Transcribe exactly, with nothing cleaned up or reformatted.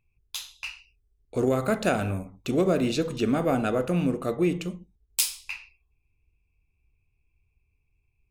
Orwakataano tibwo bariije kugyema abaana bato omu muruka gwaitu?